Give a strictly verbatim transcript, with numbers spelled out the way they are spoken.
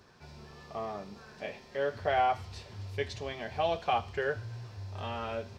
um, an aircraft, fixed wing or helicopter, uh,